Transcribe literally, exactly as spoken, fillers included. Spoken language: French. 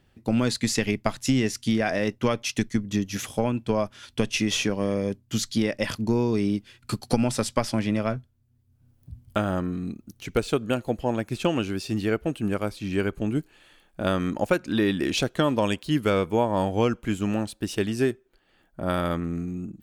Comment est-ce que c'est réparti? Est-ce qu'il y a, toi, tu t'occupes du, du front, toi, toi, tu es sur euh, tout ce qui est ergo et que, comment ça se passe en général? euh, Je suis pas sûr de bien comprendre la question, mais je vais essayer d'y répondre. Tu me diras si j'y ai répondu. Euh, en fait, les, les, chacun dans l'équipe va avoir un rôle plus ou moins spécialisé. Euh,